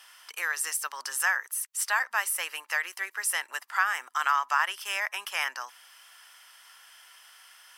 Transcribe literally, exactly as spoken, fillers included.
irresistible desserts. Start by saving thirty-three percent with Prime on all body care and candle.